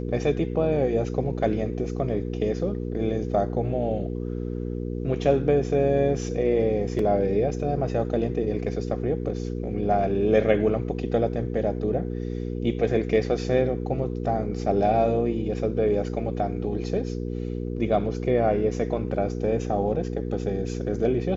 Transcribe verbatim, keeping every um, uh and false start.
Ese tipo de bebidas como calientes con el queso les da como muchas veces, eh, si la bebida está demasiado caliente y el queso está frío, pues la- le regula un poquito la temperatura y pues el queso al ser como tan salado y esas bebidas como tan dulces, digamos que hay ese contraste de sabores que pues es, es delicioso.